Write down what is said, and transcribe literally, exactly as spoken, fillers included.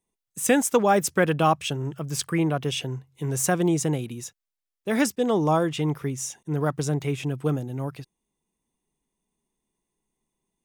Since the widespread adoption of the screened audition in the seventies and eighties, there has been a large increase in the representation of women in orchestras.